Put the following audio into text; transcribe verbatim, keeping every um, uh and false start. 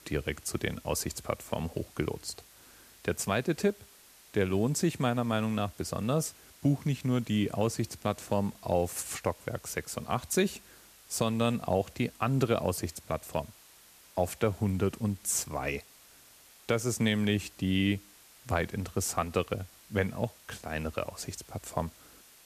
direkt zu den Aussichtsplattformen hochgelotst. Der zweite Tipp, der lohnt sich meiner Meinung nach besonders. Buch nicht nur die Aussichtsplattform auf Stockwerk sechsundachtzig, sondern auch die andere Aussichtsplattform auf der hundertzwei. Das ist nämlich die weit interessantere, wenn auch kleinere Aussichtsplattform.